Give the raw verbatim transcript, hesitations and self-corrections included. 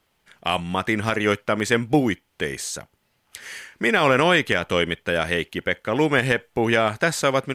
ammatin harjoittamisen puitteissa. Minä olen oikea toimittaja Heikki-Pekka Lumeheppu ja tässä ovat